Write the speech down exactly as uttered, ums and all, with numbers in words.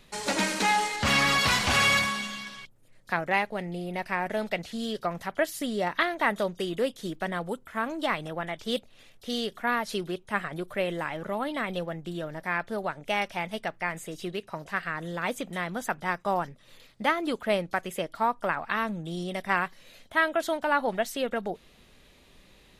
ข่าวแรกวันนี้นะคะเริ่มกันที่กองทัพรัสเซียอ้างการโจมตีด้วยขีปนาวุธครั้งใหญ่ในวันอาทิตย์ที่ฆ่าชีวิตทหารยูเครนหลายร้อยนายในวันเดียวนะคะเพื่อหวังแก้แค้นให้กับการเสียชีวิตของทหารหลายสิบนายเมื่อสัปดาห์ก่อนด้านยูเครนปฏิเสธข้อกล่าวอ้างนี้นะคะทางกระทรวงกลาโหมรัสเซียระบุ